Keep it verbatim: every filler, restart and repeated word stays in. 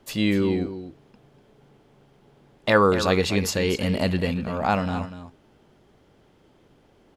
few errors, I guess you can say, in editing, or I don't know.